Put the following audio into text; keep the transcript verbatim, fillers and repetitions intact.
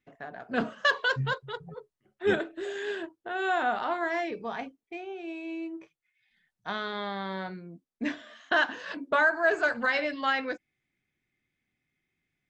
that up. No. Yeah. Oh, all right. Well, I think um Barbara's right in line with